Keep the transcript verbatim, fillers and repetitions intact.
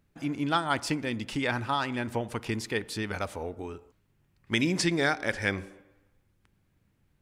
En, en lang række ting, der indikerer, at han har en eller anden form for kendskab til, hvad der er foregået. Men en ting er, at han